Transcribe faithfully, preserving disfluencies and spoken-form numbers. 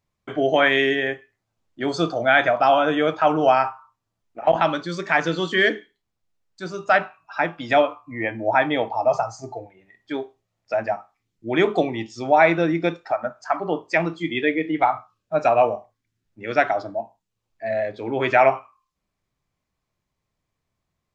不会又是同样一条道又套路啊，然后他们就是开车出去，就是在还比较远，我还没有跑到三四公里，就怎样讲五六公里之外的一个可能差不多这样的距离的一个地方，那找到我，你又在搞什么？呃，走路回家咯。